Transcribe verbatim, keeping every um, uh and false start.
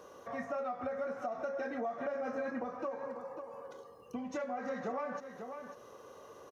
पाकिस्तान आपल्याकडे सातत्याने वाकड्या नजरेने बघतो. तुमचे माझे जवान जवान